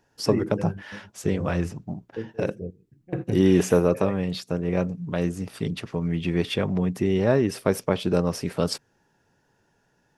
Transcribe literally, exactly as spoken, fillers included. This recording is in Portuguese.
sobre cantar. Entendo. Sim, mas Tô entendendo. isso, exatamente, tá ligado? Mas enfim, tipo, eu me divertia muito e é isso, faz parte da nossa infância.